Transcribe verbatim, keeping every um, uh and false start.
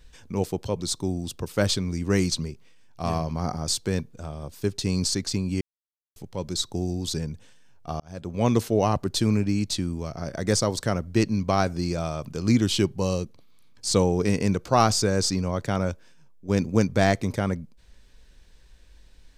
Norfolk Public Schools professionally raised me. Um, yeah. I, I spent uh, fifteen, sixteen years for public schools, and uh, had the wonderful opportunity to, uh, I, I guess I was kind of bitten by the uh, the leadership bug. So in, in the process, you know, I kind of went went back and kind of